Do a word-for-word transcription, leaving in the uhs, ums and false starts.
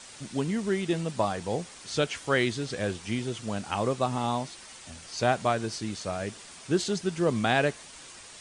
when you read in the Bible such phrases as Jesus went out of the house and sat by the seaside, this is the dramatic